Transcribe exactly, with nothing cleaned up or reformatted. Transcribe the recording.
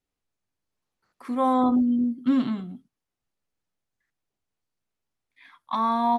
그런 음음. 아